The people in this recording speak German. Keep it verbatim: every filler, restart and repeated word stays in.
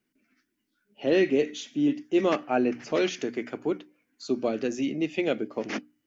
Helge spielt immer alle Zollstöcke kaputt, sobald er sie in die Finger bekommt.